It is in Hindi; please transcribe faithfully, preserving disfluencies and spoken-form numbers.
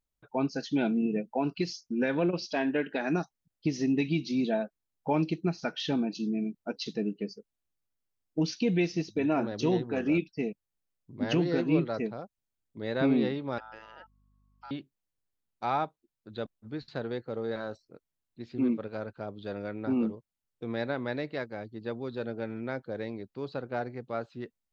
कौन सच में अमीर है, कौन किस लेवल ऑफ स्टैंडर्ड का है ना, कि जिंदगी जी रहा है, कौन कितना सक्षम है जीने में अच्छे तरीके से, उसके बेसिस पे ना, देखो मैं भी जो यही बोल रहा गरीब था, थे, मैं जो भी यही बोल गरीब रहा थे। था, मेरा भी हम्म। यही मानना है कि आप जब भी सर्वे करो या स- किसी भी हम्म। प्रकार का आप जनगणना हम्म। करो, तो मेरा मैंने क्या कहा कि जब वो जनगणना करेंगे तो सरकार के पास ये